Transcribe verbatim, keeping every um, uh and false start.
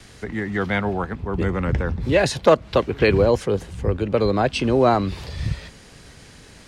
But your, your men were working, were yeah. moving out there. Yes, I thought thought we played well for for a good bit of the match. You know, um,